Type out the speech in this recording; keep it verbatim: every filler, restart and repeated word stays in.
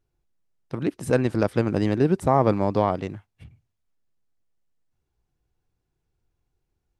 طب ليه بتسألني في الافلام القديمة؟ ليه بتصعب الموضوع علينا؟